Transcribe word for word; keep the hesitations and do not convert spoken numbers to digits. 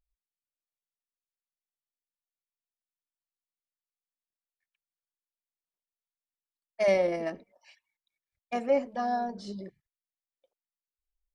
É, é verdade.